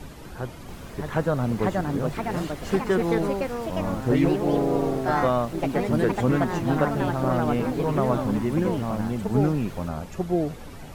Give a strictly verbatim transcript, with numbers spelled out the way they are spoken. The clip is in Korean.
타전한 것이고요. 실제로, 어, 저희가 저는 지금 같은 상황에 코로나와 경제적인 상황이 무능이거나 초보